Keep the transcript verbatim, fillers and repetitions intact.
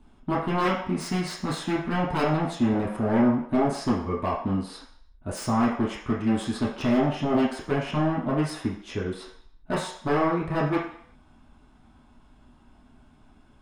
Looking like pieces, the superintendent's uniform and silver buttons, a sight which produces a change in the expression of his features, as though it had